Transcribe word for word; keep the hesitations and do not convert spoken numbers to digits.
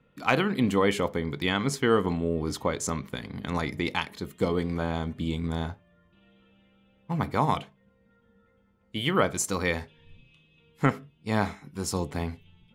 I don't enjoy shopping, but the atmosphere of a mall is quite something. And like the act of going there and being there. Oh my god. The Urev is still here. Yeah, this old thing.